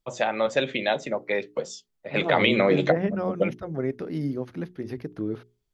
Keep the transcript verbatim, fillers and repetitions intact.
O sea, no es el final, sino que después es el No, el, camino y el el viaje camino no, no es tan bonito y digamos que la experiencia que tuve